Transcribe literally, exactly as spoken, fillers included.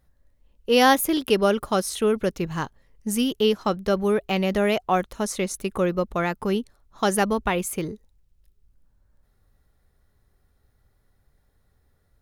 এয়া আছিল কেৱল খশ্ৰুৰ প্ৰতিভা যি এই শব্দবোৰ এনেদৰে অৰ্থ সৃষ্টি কৰিব পৰাকৈ সজাব পাৰিছিল।